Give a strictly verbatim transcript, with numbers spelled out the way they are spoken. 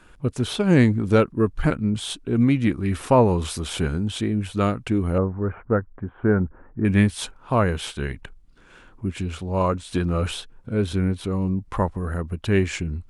But the saying that repentance immediately follows the sin seems not to have respect to sin in its highest state, which is lodged in us as in its own proper habitation,